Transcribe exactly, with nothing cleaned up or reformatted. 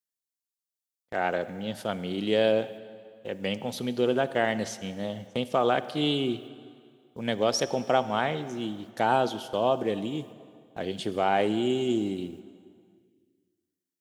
Cara, minha família é bem consumidora da carne, assim, né? Sem falar que o negócio é comprar mais e caso sobre ali, a gente vai